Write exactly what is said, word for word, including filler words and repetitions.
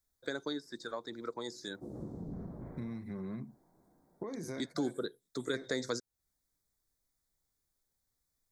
a pena conhecer, tirar um tempinho pra conhecer. Uhum. Pois é. E tu, tu pretende fazer